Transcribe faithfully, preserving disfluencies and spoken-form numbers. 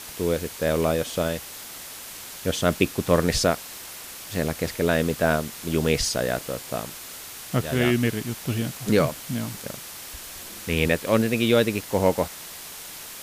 ja sitten ollaan jossain, jossain pikkutornissa siellä keskellä ei mitään jumissa. Ja, tota, Okei, okay, Ymir juttu siellä. Joo, joo. joo. Niin, että on tietenkin joitakin kohokohtia.